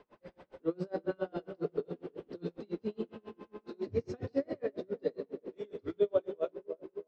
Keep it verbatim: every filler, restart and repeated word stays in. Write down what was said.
रोजाना